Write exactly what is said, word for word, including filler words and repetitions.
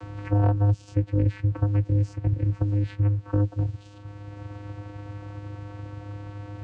Dramas, situation comedies, and informational programs.